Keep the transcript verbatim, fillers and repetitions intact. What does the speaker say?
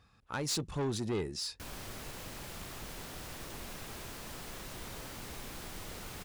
I suppose it is.